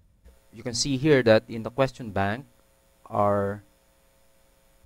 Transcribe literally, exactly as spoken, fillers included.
you can see here that in the question bank, our